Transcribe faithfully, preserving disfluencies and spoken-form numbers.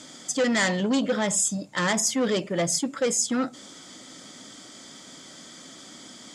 national Louis Grassi a assuré que la suppression